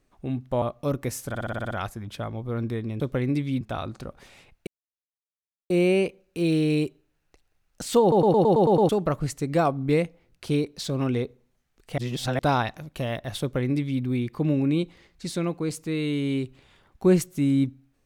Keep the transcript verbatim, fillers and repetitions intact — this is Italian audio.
un po' orchestrate, diciamo, per non dire niente, sopra l'individuo, altro. E, e so, sopra queste gabbie, che sono le che è, che è sopra gli individui comuni, ci sono questi questi